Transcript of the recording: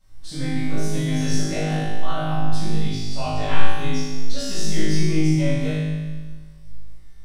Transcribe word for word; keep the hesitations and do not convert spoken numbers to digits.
So maybe listening to this again, a lot of opportunities to talk to athletes just to see your teammates and get